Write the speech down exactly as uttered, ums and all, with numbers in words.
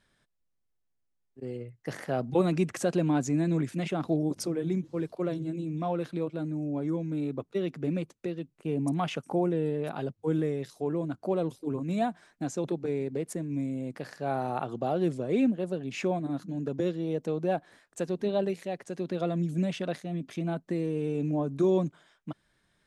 ככה, בוא נגיד קצת למאזיננו, לפני שאנחנו צוללים פה לכל העניינים, מה הולך להיות לנו היום בפרק, באמת פרק ממש הכל על הפועל חולון, הכל על חולוניה, נעשה אותו בעצם ככה ארבעה רבעים, רבע ראשון, אנחנו נדבר, אתה יודע, קצת יותר עליך, קצת יותר על המבנה שלכם מבחינת מועדון,